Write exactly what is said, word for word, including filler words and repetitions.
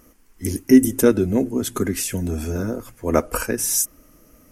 Il édita de nombreuses collections de vers pour la presse.